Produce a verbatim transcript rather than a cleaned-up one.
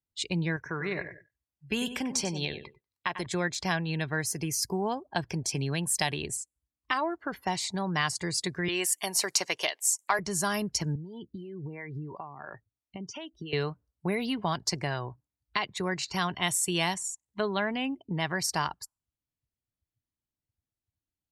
in your career. Be continued at the Georgetown University School of Continuing Studies. Our professional master's degrees and certificates are designed to meet you where you are and take you where you want to go. At Georgetown S C S, the learning never stops.